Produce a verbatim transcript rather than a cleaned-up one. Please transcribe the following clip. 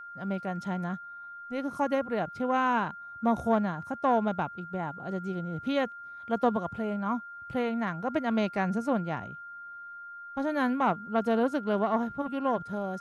อเมริกันใช้นะนี่ก็ข้อได้เปรียบที่ว่าบางคนอ่ะเขาโตมาแบบอีกแบบอาจจะดีกว่านี้พี่เราโตมากับเพลงเนาะเพลงหนังก็เป็นอเมริกันซะส่วนใหญ่เพราะฉะนั้นแบบเราจะรู้สึกเลยว่าโอ้ยพวกยุโรปเธอ